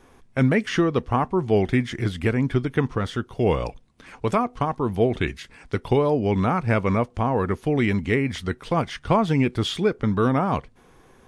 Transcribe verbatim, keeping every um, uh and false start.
And make sure the proper voltage is getting to the compressor coil. Without proper voltage, the coil will not have enough power to fully engage the clutch, causing it to slip and burn out.